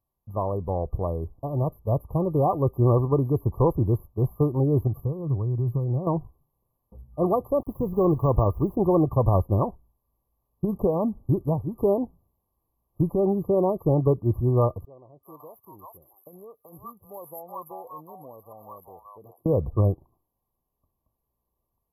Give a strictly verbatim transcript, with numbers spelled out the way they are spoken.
volleyball play. And that's that's kind of the outlook. You know, everybody gets a trophy. This this certainly isn't fair the way it is right now. And why can't the kids go in the clubhouse? We can go in the clubhouse now. He can. He, yeah, he can. He can, he can, I can. But if you're, uh, if you're on a high school golf team, you can. And, you're, and he's more vulnerable, and you're more vulnerable. Kid, right.